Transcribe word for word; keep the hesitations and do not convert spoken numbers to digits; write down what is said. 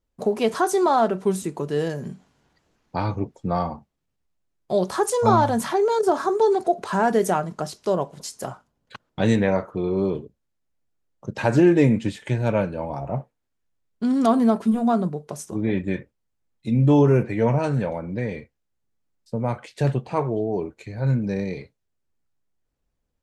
거기에 타지마할을 볼 수 있거든. 아, 그렇구나. 어, 타지마할은 아, 살면서 한 번은 꼭 봐야 되지 않을까 싶더라고, 진짜. 아니, 내가 그, 그 다즐링 주식회사라는 영화 알아? 음, 아니, 나 그 영화는 못 봤어. 그게 이제 인도를 배경으로 하는 영화인데, 그래서 막 기차도 타고 이렇게 하는데,